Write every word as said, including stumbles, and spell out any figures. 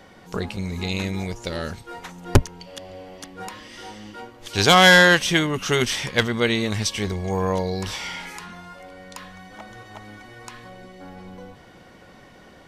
breaking the game with our desire to recruit everybody in the history of the world.